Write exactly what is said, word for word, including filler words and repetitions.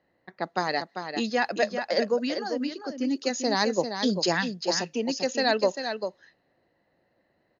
acapara. Y ya, y ya el gobierno el de México tiene que hacer algo, y ya, y ya, o sea, tiene o sea, que hacer tiene algo. Que hacer algo.